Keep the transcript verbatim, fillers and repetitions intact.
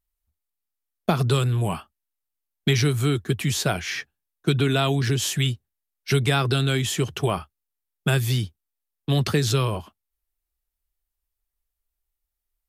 Pardonne-moi, mais je veux que tu saches que de là où je suis, je garde un œil sur toi, ma vie, mon trésor.